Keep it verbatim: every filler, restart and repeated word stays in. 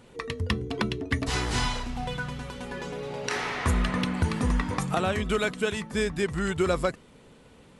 À la une de l'actualité, début de la vague